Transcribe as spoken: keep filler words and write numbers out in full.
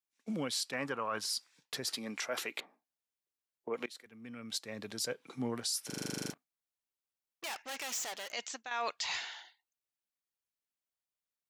almost standardise testing in traffic, or at least get a minimum standard. Is that more or less the... Yeah, like I said, it's about